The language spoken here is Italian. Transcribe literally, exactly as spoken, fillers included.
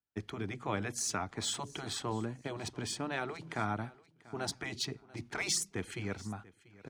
letture di Coelet sa che sotto il sole è un'espressione a lui cara, una specie di triste firma,